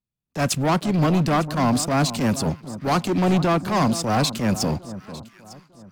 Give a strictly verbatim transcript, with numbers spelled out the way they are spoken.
That's rocketmoney dot com slash cancel. rocketmoney dot com slash cancel.